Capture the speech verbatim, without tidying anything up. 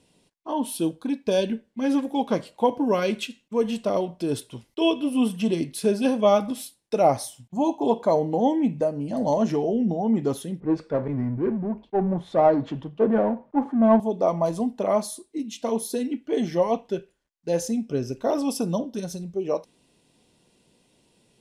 ao seu critério, mas eu vou colocar aqui copyright, vou editar o texto, todos os direitos reservados, traço. Vou colocar o nome da minha loja ou o nome da sua empresa que está vendendo e-book, como site tutorial. Por final, vou dar mais um traço e editar o C N P J dessa empresa. Caso você não tenha C N P J,